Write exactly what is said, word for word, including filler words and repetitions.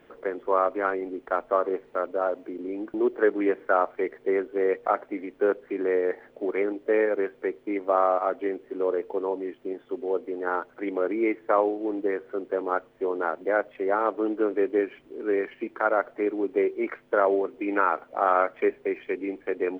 pentru a avea indicatoare stradar billing, nu trebuie să afecteze activitățile curente, respectiv a agenților economici din subordinea primăriei sau unde suntem acționari. De aceea, având în vedere și caracterul de extraordinar a acestei ședințe de